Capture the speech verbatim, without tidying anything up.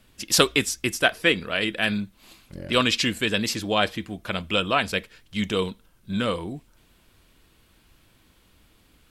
So it's it's that thing, right? And yeah. the honest truth is, and this is why people kind of blur lines, like, you don't know